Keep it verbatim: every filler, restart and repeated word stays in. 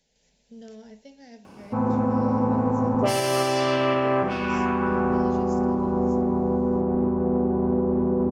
No, I think I have a very much religious studies.